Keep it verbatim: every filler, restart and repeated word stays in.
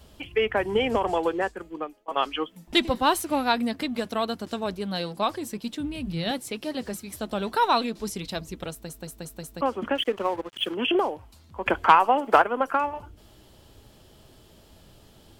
sveika, nei normalu, net ir būnant mano amžiaus. Tai papasakok, Agne, kaipgi atrodo ta tavo diena ilgokai, sakyčiau, miegi, atsikeli, kas vyksta toliau. Ką valgai pusryčiams įprastai, stai, stai, stai, stai? Tos, kažkaip tai valgo pusryčiam, nežinau. Kokią kavą, dar vieną kavą.